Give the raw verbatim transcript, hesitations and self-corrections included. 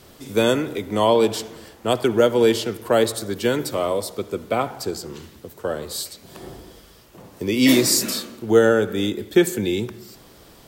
then acknowledged not the revelation of Christ to the Gentiles, but the baptism of Christ. In the East, where the Epiphany